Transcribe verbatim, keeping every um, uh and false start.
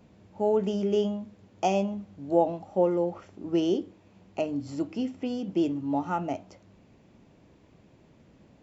Ho Lee Ling, Anne Wong Holloway and Zulkifli Bin Mohamed.